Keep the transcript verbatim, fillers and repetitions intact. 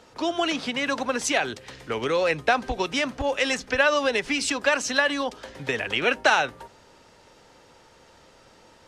Cómo el ingeniero comercial logró en tan poco tiempo el esperado beneficio carcelario de la libertad.